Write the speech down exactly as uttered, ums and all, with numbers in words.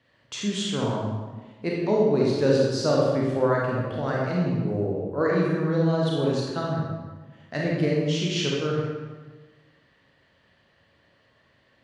Too strong. It always does itself before I can apply any rule or even realize what is coming. And again she shook her